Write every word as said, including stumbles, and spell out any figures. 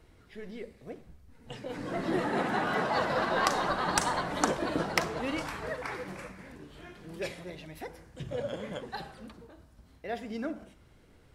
Je dis, oui. Je lui dis, vous l'avez jamais faite? Et là, je lui dis non.